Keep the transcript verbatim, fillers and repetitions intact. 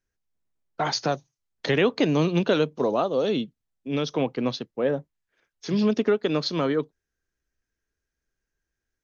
Hasta creo que no, nunca lo he probado, ¿eh? Y no es como que no se pueda. Simplemente creo que no se me había